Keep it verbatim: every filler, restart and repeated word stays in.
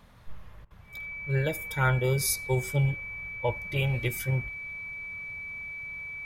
Left-handers often obtain different